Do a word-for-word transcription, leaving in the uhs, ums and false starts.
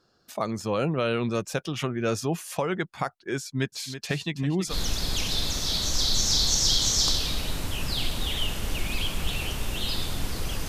fangen sollen, weil unser Zettel schon wieder so vollgepackt ist mit, mit Technik-News.